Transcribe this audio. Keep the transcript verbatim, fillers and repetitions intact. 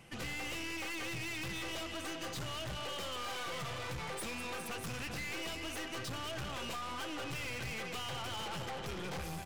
अब जिद छोड़ो, सुनो ससुर जी अब जिद छोड़ो, मान मेरी बात। दुल्हन